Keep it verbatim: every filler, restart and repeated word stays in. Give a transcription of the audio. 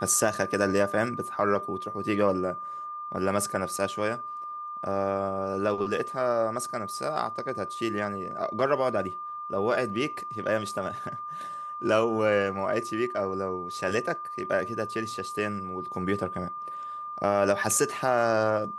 رساخة كده اللي هي فاهم بتتحرك وتروح وتيجي، ولا ولا ماسكة نفسها شوية. آه لو لقيتها ماسكة نفسها أعتقد هتشيل يعني، جرب اقعد عليها. لو وقعت بيك يبقى هي مش تمام. لو آه، ما وقعتش بيك أو لو شالتك يبقى أكيد هتشيل الشاشتين والكمبيوتر كمان. آه لو حسيتها